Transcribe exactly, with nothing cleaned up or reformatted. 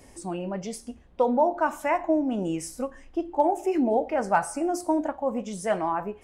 Edson Lima diz que tomou café com o ministro que confirmou que as vacinas contra a covid dezenove